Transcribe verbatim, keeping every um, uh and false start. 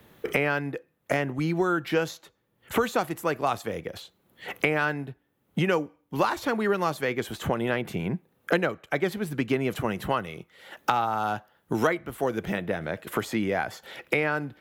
And and we were just, first off, it's like Las Vegas. And, you know, last time we were in Las Vegas was twenty nineteen. Uh, no, I guess it was the beginning of twenty twenty, uh, right before the pandemic for C E S. And